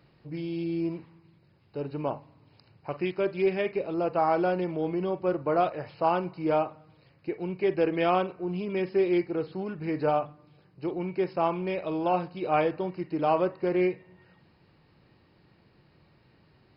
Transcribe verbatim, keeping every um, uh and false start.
been तर्जुमा, हकीकत यह है कि अल्लाह ताला ने मोमिनों पर बड़ा एहसान किया कि उनके दरमियान उन्हीं में से एक रसूल भेजा जो उनके सामने अल्लाह की आयतों की तिलावत करे